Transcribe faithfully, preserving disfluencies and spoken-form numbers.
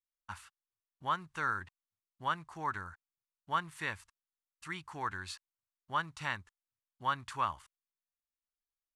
half, one third, one quarter, one fifth, three quarters, one tenth, one twelfth.